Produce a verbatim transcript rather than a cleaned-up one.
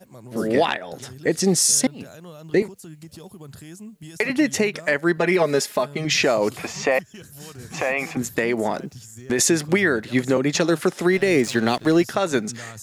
wild. It's insane. They, why did it take everybody on this fucking show to say saying since day one, this is weird. You've known each other for three days. You're not really cousins.